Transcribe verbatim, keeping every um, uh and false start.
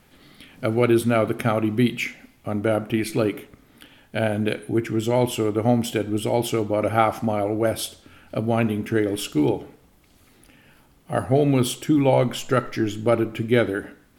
of what is now the county beach on Baptiste Lake, and which was also, the homestead was also about a half mile west of Winding Trail School. Our home was two log structures butted together,